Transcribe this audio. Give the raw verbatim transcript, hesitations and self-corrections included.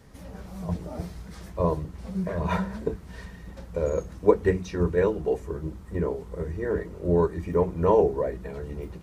Um, uh, uh, what dates you're available for, you know, a hearing, or if you don't know right now, you need to